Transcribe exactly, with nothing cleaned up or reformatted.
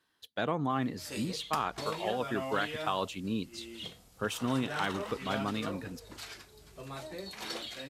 BetOnline is the spot for all of your bracketology needs. Personally, I would put my money on Gonzaga.